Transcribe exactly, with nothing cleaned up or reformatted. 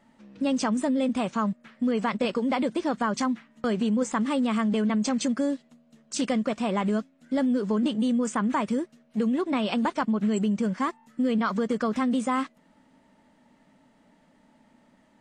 Nhanh chóng dâng lên thẻ phòng, mười vạn tệ cũng đã được tích hợp vào trong, bởi vì mua sắm hay nhà hàng đều nằm trong chung cư. Chỉ cần quẹt thẻ là được. Lâm Ngự vốn định đi mua sắm vài thứ, đúng lúc này anh bắt gặp một người bình thường khác, người nọ vừa từ cầu thang đi ra.